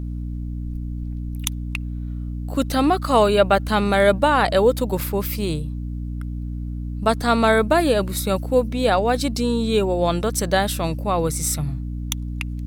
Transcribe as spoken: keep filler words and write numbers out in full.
Kutamako ya Batamareba e wotogofo fie. Batamareba ye abusuakuo bi a wagye din ye wo wondote dan hwonko a wasisi ho.